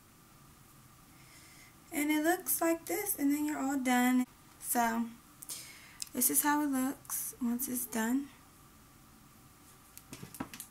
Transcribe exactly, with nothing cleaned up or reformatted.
And it looks like this, and then you're all done. So this is how it looks once it's done.